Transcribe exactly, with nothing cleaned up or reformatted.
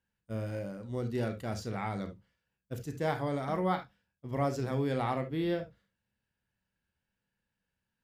مونديال كاس العالم. افتتاح ولا اروع، ابراز الهويه العربيه.